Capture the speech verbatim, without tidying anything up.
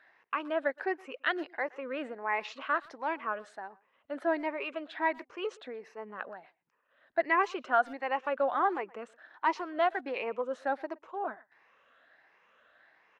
I never could see any earthly reason why I should have to learn how to sew, and so I never even tried to please Teresa in that way. But now she tells me that if I go on like this, I shall never be able to sew for the poor.